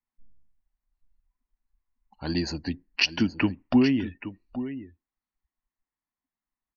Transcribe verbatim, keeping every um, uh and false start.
Алиса, ты что, тупая? тупая?